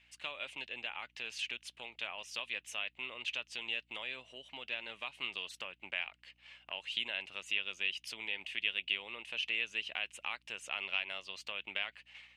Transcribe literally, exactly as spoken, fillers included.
Moskau öffnet in der Arktis Stützpunkte aus Sowjetzeiten und stationiert neue hochmoderne Waffen, so Stoltenberg. Auch China interessiere sich zunehmend für die Region und verstehe sich als Arktis-Anrainer, so Stoltenberg.